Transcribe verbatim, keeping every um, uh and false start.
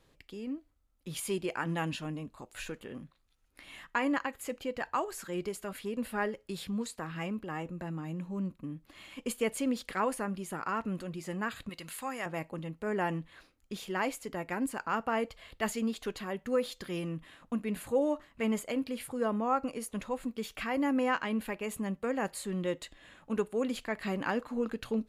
gehen? Ich sehe die anderen schon den Kopf schütteln. Eine akzeptierte Ausrede ist auf jeden Fall, ich muss daheim bleiben bei meinen Hunden. Ist ja ziemlich grausam dieser Abend und diese Nacht mit dem Feuerwerk und den Böllern. Ich leiste da ganze Arbeit, dass sie nicht total durchdrehen und bin froh, wenn es endlich früher Morgen ist und hoffentlich keiner mehr einen vergessenen Böller zündet. Und obwohl ich gar keinen Alkohol getrunken